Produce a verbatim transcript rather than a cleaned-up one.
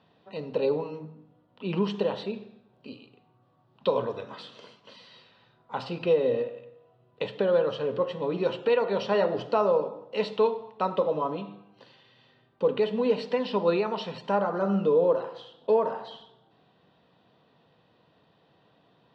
entre un ilustre así y todos los demás. Así que espero veros en el próximo vídeo. Espero que os haya gustado esto, tanto como a mí, porque es muy extenso, podríamos estar hablando horas, horas.